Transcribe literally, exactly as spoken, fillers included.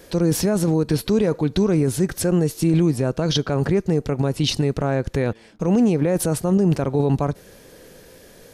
которые связывают история, культура, язык, ценности и люди, а также конкретные прагматичные проекты. Румыния является основным торговым партнером